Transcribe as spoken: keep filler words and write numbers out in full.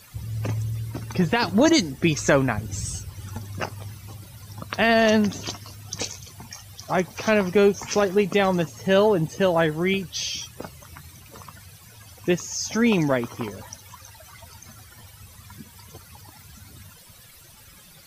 Because that wouldn't be so nice. And I kind of go slightly down this hill until I reach this stream right here.